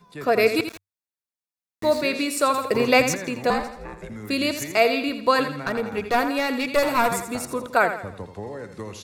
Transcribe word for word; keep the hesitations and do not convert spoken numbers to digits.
खरेदी baby soft relax teether, Philips LED bulb आनी Britannia little hearts biscuit काड.